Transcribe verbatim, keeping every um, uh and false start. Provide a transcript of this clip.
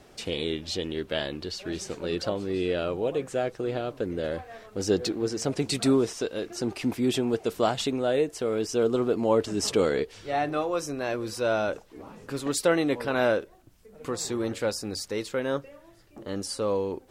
change in your band just recently. Tell me uh, what exactly happened there. Was it was it something to do with uh, some confusion with the flashing lights, or is there a little bit more to the story? Yeah, no, it wasn't that. It was because uh, we're starting to kind of pursue interest in the States right now, and so